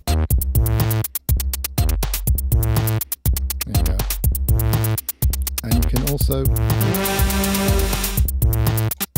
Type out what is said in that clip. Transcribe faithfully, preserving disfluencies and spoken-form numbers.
There you go. And you can also